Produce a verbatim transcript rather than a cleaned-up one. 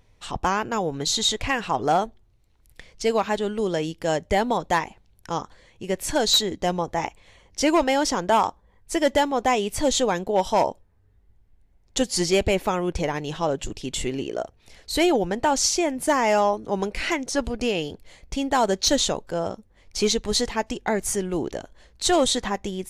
好吧，那我们试试看好了。结果他就录了一个 demo 带啊，一个测试 demo 带。结果没有想到，这个 demo 带一测试完过后，就直接被放入铁达尼号的主题曲里了。所以我们到现在哦，我们看这部电影听到的这首歌，其实不是他第二次录的，就是他第一